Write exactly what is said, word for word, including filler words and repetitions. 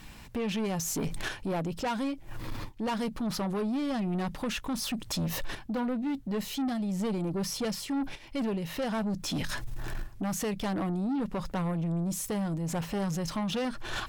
P G A C, et a déclaré « La réponse envoyée a une approche constructive dans le but de finaliser les négociations et de les faire aboutir ». Nasser Kanani, le porte-parole du ministère des Affaires étrangères,